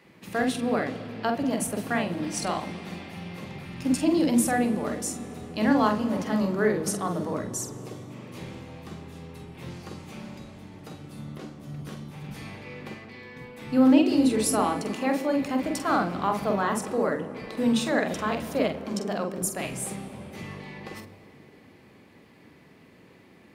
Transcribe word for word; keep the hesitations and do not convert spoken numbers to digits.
First board, up against the frame in the stall. Continue inserting boards, interlocking the tongue and grooves on the boards. You will need to use your saw to carefully cut the tongue off the last board to ensure a tight fit into the open space.